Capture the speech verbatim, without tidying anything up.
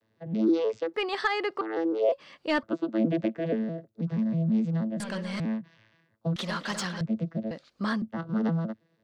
夕食に入る頃にやっと外に出てくるみたいなイメージなんですかね。大きな赤ちゃんが出てくるマンタまだまだ